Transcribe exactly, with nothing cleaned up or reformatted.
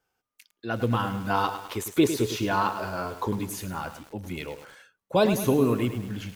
la domanda che spesso ci ha uh, condizionati, ovvero quali sono le pubblicità